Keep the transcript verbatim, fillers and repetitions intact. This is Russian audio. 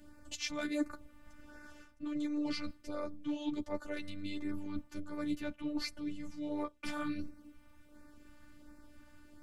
человек, ну, не может долго, по крайней мере, вот говорить о том, что его